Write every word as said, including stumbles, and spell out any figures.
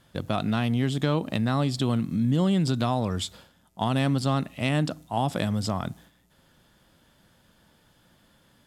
about nine years ago, and now he's doing millions of dollars on Amazon and off Amazon.